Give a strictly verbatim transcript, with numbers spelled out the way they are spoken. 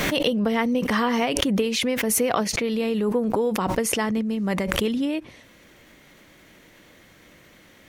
एक बयान में कहा है कि देश में फंसे ऑस्ट्रेलियाई लोगों को वापस लाने में मदद के लिए